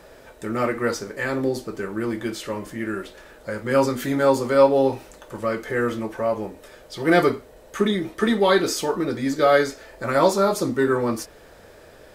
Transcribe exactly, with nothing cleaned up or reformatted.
They're not aggressive animals, but they're really good, strong feeders. I have males and females available, provide pairs, no problem. So we're going to have a pretty, pretty wide assortment of these guys, and I also have some bigger ones.